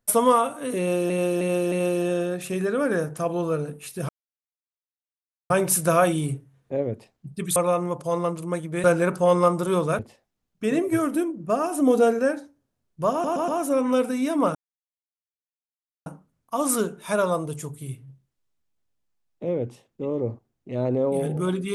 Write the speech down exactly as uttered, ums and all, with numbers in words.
kıyaslama eee, şeyleri var ya, tabloları. İşte hangisi daha iyi? Evet. İşte bir puanlandırma, puanlandırma gibi modelleri puanlandırıyorlar. Evet. Benim gördüğüm bazı modeller bazı alanlarda iyi ama azı her alanda çok iyi. Evet. Doğru. Yani Yani o böyle